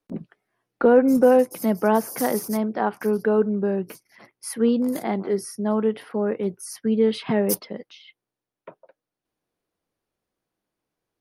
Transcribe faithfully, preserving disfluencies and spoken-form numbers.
Gothenburg, Nebraska is named after Gothenburg, Sweden and is noted for its Swedish heritage.